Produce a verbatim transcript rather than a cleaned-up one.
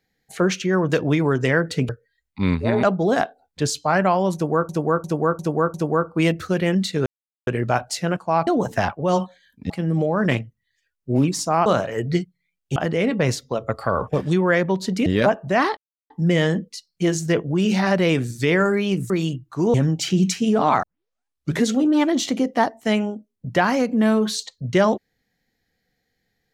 first year that we were there together, mm-hmm. a blip, despite all of the work, the work, the work, the work, the work we had put into it. But at about ten o'clock, deal with that. Well, in the morning, we saw a database blip occur. What we were able to do, yep. What that meant is that we had a very, very good M T T R because we managed to get that thing diagnosed, dealt